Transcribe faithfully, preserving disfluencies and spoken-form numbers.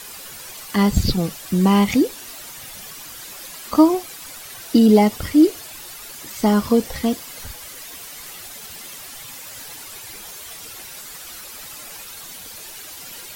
à son mari quand il a pris sa retraite.